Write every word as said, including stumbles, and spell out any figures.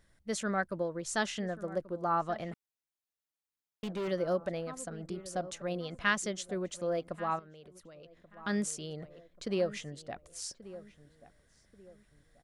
This remarkable recession of the liquid lava in due to the opening of some deep subterranean passage through which the lake of lava made its way, unseen, to the ocean's depths.